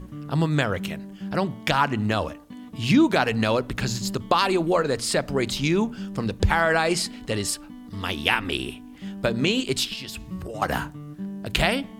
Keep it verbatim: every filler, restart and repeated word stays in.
I'm American. I don't gotta know it. You gotta know it because it's the body of water that separates you from the paradise that is Miami. But me, it's just water, okay?